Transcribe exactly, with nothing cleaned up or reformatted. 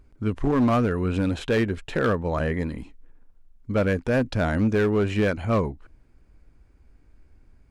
The poor mother was in a state of terrible agony, but at that time there was yet hope.